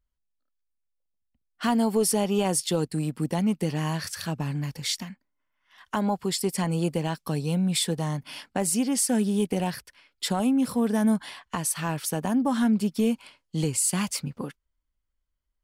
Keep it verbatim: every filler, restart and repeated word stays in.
حنا و زری از جادویی بودن درخت خبر نداشتن. اما پشت تنه درخت قایم می شدن و زیر سایه درخت چای می خوردن و از حرف زدن با هم دیگه لذت می برد.